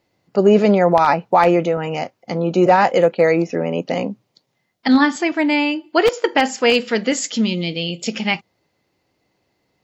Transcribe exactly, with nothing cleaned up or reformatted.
believe in your why, why you're doing it. And you do that, it'll carry you through anything. And lastly, Renee, what is the best way for this community to connect?